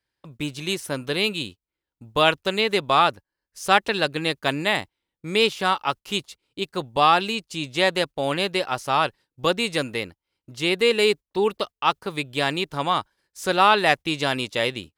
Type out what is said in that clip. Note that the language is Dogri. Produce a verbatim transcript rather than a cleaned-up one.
बिजली संदरें गी बरतने दे बाद सट्ट लग्गने कन्नै म्हेशां अक्खी च इक बाह्‌रली चीजै दे पौने दे असार बधी जंदे न, जेह्‌दे लेई तुर्त अक्ख विज्ञानी थमां सलाह् लैती जानी चाहिदी।